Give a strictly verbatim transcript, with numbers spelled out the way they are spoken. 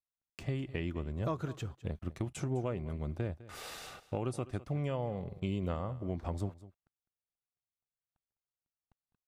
케이에이거든요. 아, 그렇죠. 네, 그렇게 호출보가 있는 건데, 어, 그래서 대통령이나 혹은 방송